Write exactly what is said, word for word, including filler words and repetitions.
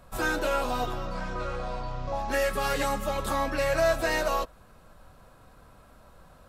Fin d'Europe, les vaillants font trembler le vélo.